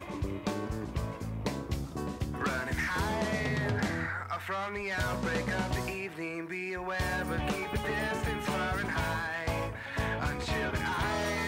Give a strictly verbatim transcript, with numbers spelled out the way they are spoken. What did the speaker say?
Running high from the outbreak of the evening, be aware but keep a distance far and high. Until the eye